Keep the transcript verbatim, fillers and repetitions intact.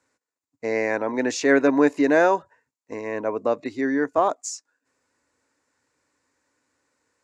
and I'm going to share them with you now, and I would love to hear your thoughts.